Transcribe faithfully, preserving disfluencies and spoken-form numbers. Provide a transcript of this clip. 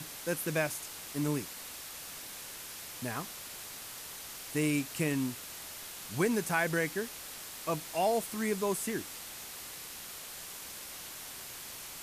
that's the best in the league. Now, they can win the tiebreaker of all three of those series.